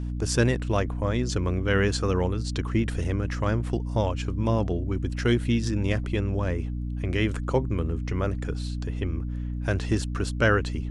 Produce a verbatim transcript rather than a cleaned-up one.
The Senate likewise, among various other honours, decreed for him a triumphal arch of marble with trophies in the Appian Way, and gave the cognomen of Germanicus to him and his prosperity.